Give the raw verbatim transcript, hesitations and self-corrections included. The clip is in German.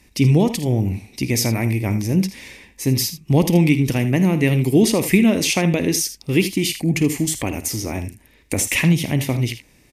Die Morddrohungen, die gestern eingegangen sind, sind Morddrohungen gegen drei Männer, deren großer Fehler es scheinbar ist, richtig gute Fußballer zu sein. Das kann ich einfach nicht.